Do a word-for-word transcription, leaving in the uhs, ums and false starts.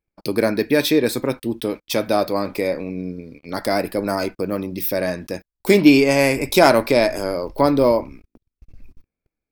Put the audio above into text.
grande piacere, soprattutto ci ha dato anche un, una carica, un hype non indifferente. Quindi è, è chiaro che eh, quando